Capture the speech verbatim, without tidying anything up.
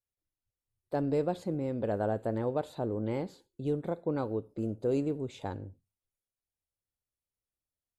També va ser membre de l'Ateneu Barcelonès i un reconegut pintor i dibuixant.